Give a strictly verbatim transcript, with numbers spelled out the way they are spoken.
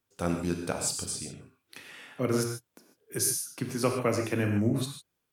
dann wird das passieren. Aber das ist, es gibt jetzt auch quasi keine Moves,